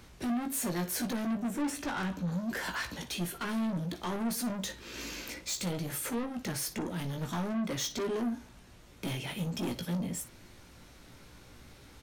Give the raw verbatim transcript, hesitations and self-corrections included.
Benutze dazu deine bewusste Atmung. Atme tief ein und aus und stell dir vor, dass du einen Raum der Stille, der ja in dir drin ist,